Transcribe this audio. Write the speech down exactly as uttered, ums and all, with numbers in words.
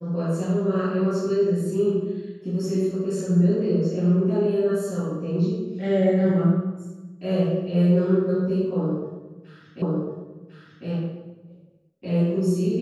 Não pode se arrumar. É umas coisas assim que você fica pensando, meu Deus, é muita alienação, entende? É, não. Mas é, é não, não tem como. É, inclusive,